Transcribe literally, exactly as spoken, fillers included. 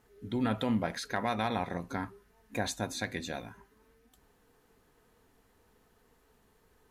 d'una tomba excavada a la roca que ha estat saquejada.